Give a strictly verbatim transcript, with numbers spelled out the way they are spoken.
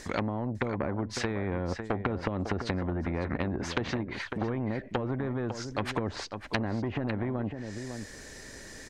amount, but I would say uh, focus on sustainability, and, and especially going net positive is, of course, an ambition everyone